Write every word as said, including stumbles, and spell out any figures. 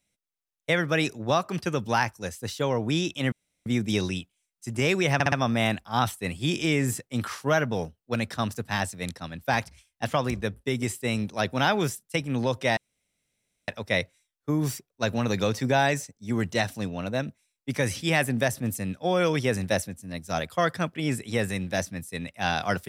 Hey everybody, welcome to The Blacklist, the show where we interview the elite. Today we have my man, Austin. He is incredible when it comes to passive income. In fact, that's probably the biggest thing. Like when I was taking a look at, okay, who's like one of the go-to guys, you were definitely one of them because he has investments in oil, he has investments in exotic car companies, he has investments in uh, artificial